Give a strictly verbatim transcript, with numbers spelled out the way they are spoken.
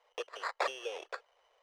It was too late.